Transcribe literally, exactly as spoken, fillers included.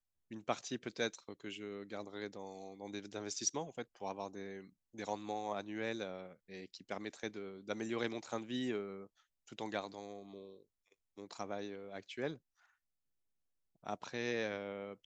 Une partie peut-être que je garderai dans, dans des investissements en fait pour avoir des, des rendements annuels euh, et qui permettraient de- d'améliorer mon train de vie euh, tout en gardant mon, mon travail euh, actuel. Après, euh,